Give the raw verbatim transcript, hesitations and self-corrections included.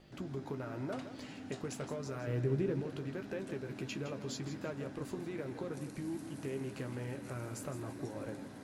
YouTube con Anna, e questa cosa è, devo dire, molto divertente perché ci dà la possibilità di approfondire ancora di più i temi che a me uh, stanno a cuore.